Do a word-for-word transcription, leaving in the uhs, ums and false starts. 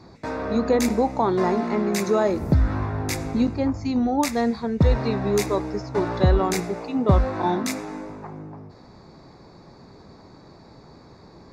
You can book online and enjoy it. You can see more than one hundred reviews of this hotel on booking dot com.